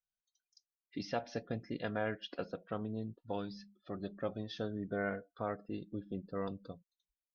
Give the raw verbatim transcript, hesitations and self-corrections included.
He subsequently emerged as a prominent voice for the provincial Liberal Party within Toronto.